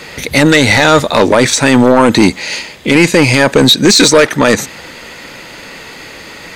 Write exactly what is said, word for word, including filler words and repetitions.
And they have a lifetime warranty. Anything happens, this is like my